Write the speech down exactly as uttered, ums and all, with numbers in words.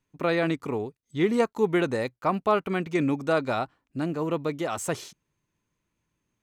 ಪ್ರಯಾಣಿಕ್ರು ಇಳ್ಯಕ್ಕೂ ಬಿಡದೆ ಕಂಪಾರ್ಟ್ಮೆಂಟ್ಗೆ ನುಗ್ದಾಗ ನಂಗ್ ಅವ್ರ ಬಗ್ಗೆ ಅಸಹ್ಯ್.